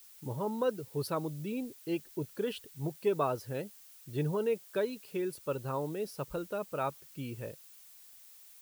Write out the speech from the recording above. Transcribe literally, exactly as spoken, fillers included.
मोहम्मद हुसामुद्दीन एक उत्कृष्ट मुक्केबाज हैं जिन्होंने कई खेल स्पर्धाओं में सफलता प्राप्त की है।